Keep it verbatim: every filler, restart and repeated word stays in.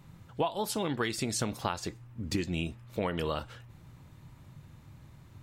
while also embracing some classic Disney formula.